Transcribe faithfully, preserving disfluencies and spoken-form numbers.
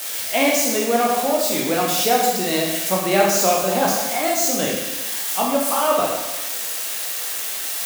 Answer me when I've caught you, when I'm shouting to them from the other side of the house. Answer me. I'm your Father.